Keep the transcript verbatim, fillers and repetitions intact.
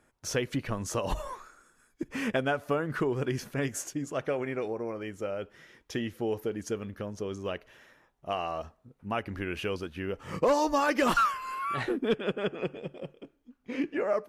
safety console. And that phone call that he's makes, he's like, oh, we need to order one of these uh, T four thirty-seven consoles. He's like, uh, my computer shows that you, oh my God, you're our